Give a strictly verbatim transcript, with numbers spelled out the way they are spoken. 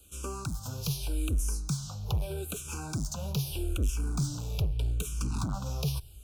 The streets where the past and future meet.